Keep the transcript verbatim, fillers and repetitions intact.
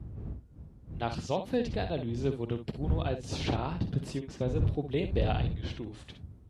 Nach sorgfältiger Analyse wurde Bruno als Schad- bzw. Problembär eingestuft.